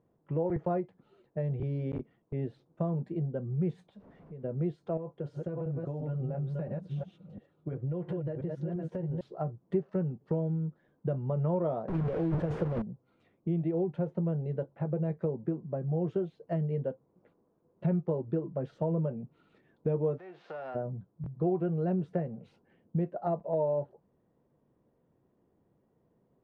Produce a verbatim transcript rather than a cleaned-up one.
glorified, and he is found in the midst, in the midst of the seven golden lampstands. We've noted that these lampstands are different from the menorah in the Old Testament. In the Old Testament, in the tabernacle built by Moses and in the temple built by Solomon, there were these uh, golden lampstands made up of